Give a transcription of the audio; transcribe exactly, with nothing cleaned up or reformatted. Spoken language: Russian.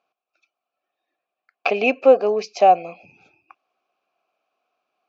клипы галустяна